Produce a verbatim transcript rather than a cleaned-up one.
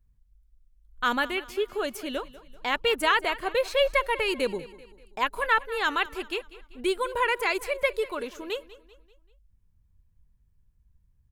আমাদের ঠিক হয়েছিল অ্যাপে যা দেখাবে সেই টাকাটাই দেব। এখন আপনি আমার থেকে দ্বিগুণ ভাড়া চাইছেনটা কী করে শুনি?